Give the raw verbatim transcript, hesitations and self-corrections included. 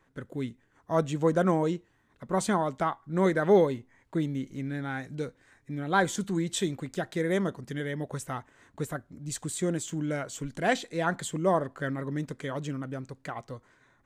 per cui oggi voi da noi, la prossima volta noi da voi, quindi in una, in una live su Twitch in cui chiacchiereremo e continueremo questa, questa discussione sul, sul trash e anche sull'horror, che è un argomento che oggi non abbiamo toccato.